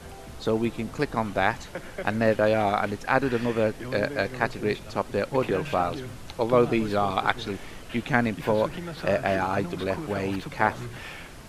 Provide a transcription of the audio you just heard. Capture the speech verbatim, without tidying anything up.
So we can click on that, and there they are, and it's added another uh, uh, category at the top there, audio files. Although these are actually, you can import uh, A I, W F, Wave, C A F,